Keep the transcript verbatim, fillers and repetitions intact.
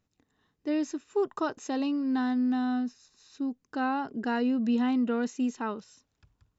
there is a food court selling Nanakusa Gayu behind Dorsey's house